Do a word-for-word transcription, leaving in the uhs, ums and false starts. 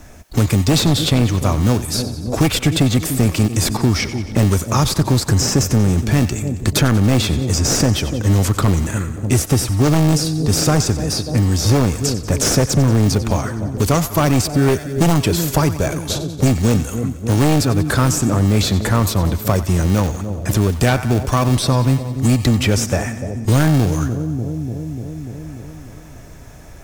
When conditions change without notice, quick strategic thinking is crucial, and with obstacles consistently impending, determination is essential in overcoming them. It's this willingness, decisiveness, and resilience that sets Marines apart. With our fighting spirit, we don't just fight battles, we win them. Marines are the constant our nation counts on to fight the unknown, and through adaptable problem solving, we do just that. Learn more